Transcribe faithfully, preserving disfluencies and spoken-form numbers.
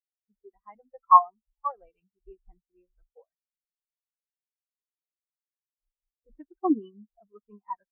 You see the height of the column correlating with the intensity of the force. The typical means of looking at a